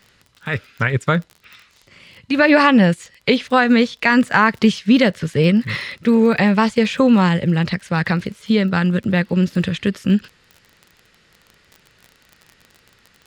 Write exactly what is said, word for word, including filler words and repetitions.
Hi, na ihr zwei? Lieber Johannes, ich freue mich ganz arg, dich wiederzusehen. Du äh, warst ja schon mal im Landtagswahlkampf jetzt hier in Baden-Württemberg, um uns zu unterstützen.